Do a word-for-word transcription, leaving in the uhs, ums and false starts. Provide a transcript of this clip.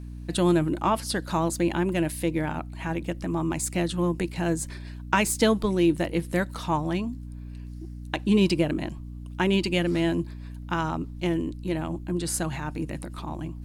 And if an officer calls me, I'm going to figure out how to get them on my schedule, because I still believe that if they're calling, you need to get them in. I need to get them in. Um, and, you know, I'm just so happy that they're calling.